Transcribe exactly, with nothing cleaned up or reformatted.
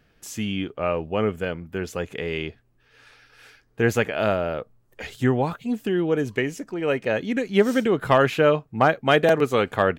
see uh, one of them. There's like a, there's like a, you're walking through what is basically like a, you know, you ever been to a car show? My my dad was a car